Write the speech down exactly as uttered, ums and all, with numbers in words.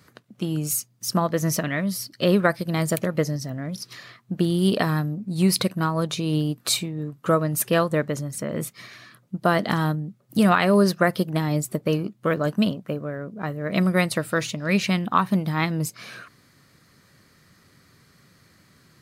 these small business owners, A, recognize that they're business owners, B, um, use technology to grow and scale their businesses. But, um, you know, I always recognized that they were like me. They were either immigrants or first generation. Oftentimes,